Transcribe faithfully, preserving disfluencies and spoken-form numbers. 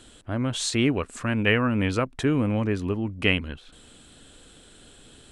I must see what friend Aaron is up to and what his little game is.